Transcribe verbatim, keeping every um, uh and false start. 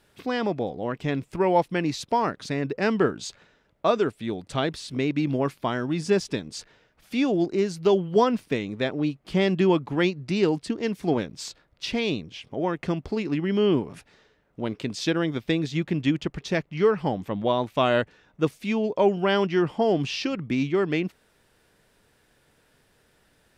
flammable or can throw off many sparks and embers. Other fuel types may be more fire resistant. Fuel is the one thing that we can do a great deal to influence, change, or completely remove. When considering the things you can do to protect your home from wildfire, the fuel around your home should be your main